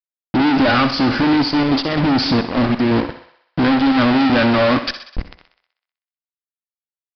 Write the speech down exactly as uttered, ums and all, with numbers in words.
league after finishing championship of the Regional Liga North.